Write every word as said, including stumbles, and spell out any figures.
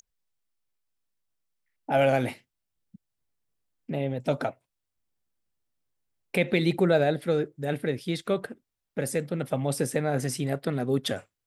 A ver, dale. Me, me toca. ¿Qué película de Alfred, de Alfred Hitchcock presenta una famosa escena de asesinato en la ducha?